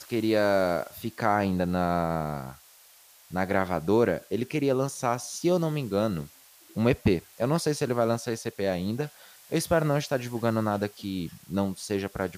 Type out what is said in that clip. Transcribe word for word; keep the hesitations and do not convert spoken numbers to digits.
tu queria ficar ainda na, na gravadora, ele queria lançar, se eu não me engano, um E P. Eu não sei se ele vai lançar esse E P ainda. Eu espero não estar divulgando nada que não seja para